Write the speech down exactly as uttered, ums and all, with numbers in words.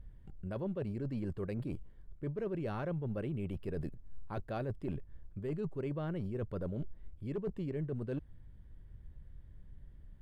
November இறுதியில் தொடங்கி பிப்ரவரி ஆரம்பம் வரை நீடிக்கிறது. அக்காலத்தில் வெகு குறைவான ஈரப்பதமும் இருபத்தி இரண்டு முதல்